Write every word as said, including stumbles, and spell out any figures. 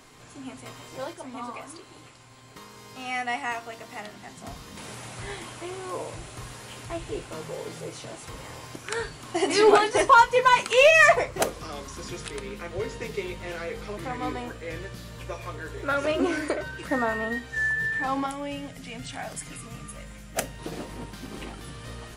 some hand sanitizer. You're like a mom. Hands are sticky. And I have like a pen and a pencil. Ew. I hate bubbles. They stress me out. Ew, one just popped in my ear! Um, Sister Speedy, I'm always thinking, and I hope you're in the Hunger Games. Moaming. Promoting. Promoting James Charles because he needs it.